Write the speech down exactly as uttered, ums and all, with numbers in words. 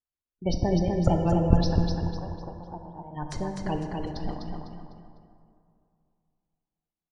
Bestalde, zailbaren prestakuntzako, batearen atzean kale-kale zegoen.